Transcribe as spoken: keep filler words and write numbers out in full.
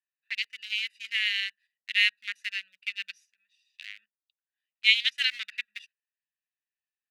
الحاجات اللي هي فيها راب مثلًا وكده، بس مش يعني مثلًا ما باحبش